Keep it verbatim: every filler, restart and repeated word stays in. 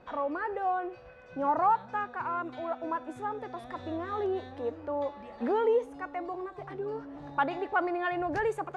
Ramadan nyorota ka umat Islam teh tos katingali gitu. Geulis ka tembongna teh aduh, padik dik pami ningali nu geulis